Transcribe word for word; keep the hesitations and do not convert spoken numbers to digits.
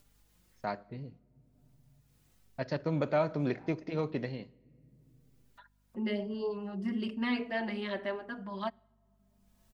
साथ भी। अच्छा तुम बताओ, तुम लिखती उखती हो कि नहीं? नहीं, मुझे लिखना इतना नहीं आता है, मतलब बहुत